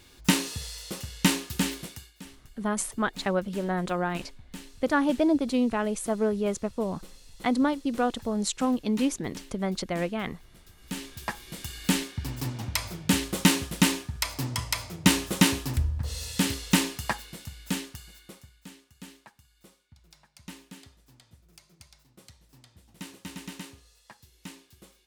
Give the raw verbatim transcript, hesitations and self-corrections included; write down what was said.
Thus much, however, he learned aright, that I had been in the Doon Valley several years before, and might be brought upon strong inducement to venture there again.